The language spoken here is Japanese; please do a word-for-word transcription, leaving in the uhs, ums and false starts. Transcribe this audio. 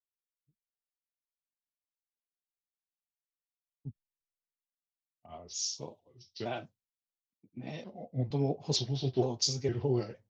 あ、そう、じゃあ、ね、ほんとも細々と続ける方が